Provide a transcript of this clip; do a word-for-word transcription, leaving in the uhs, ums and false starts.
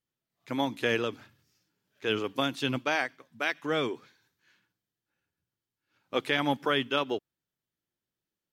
Come on, Caleb. There's a bunch in the back, back row. Okay, I'm going to pray double.